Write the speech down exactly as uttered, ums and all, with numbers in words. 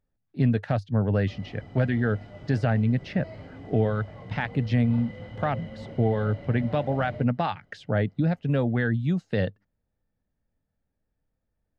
in the customer relationship, whether you're designing a chip or packaging products or putting bubble wrap in a box, right? You have to know where you fit